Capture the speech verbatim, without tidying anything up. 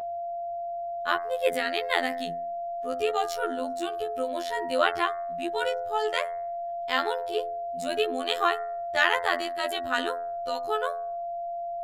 আপনি কি জানেন না নাকি প্রতি বছর লোকজনকে প্রমোশন দেওয়াটা বিপরীত ফল দেয়? এমনকি যদি মনে হয় তারা তাদের কাজে ভালো তখনও।